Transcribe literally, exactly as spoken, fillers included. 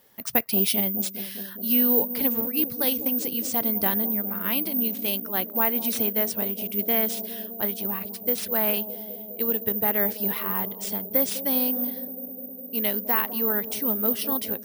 expectations. You kind of replay things that you've said and done in your mind, and you think like, why did you say this? Why did you do this? Why did you act this way? It would have been better if you had said this thing. You know, that you were too emotional to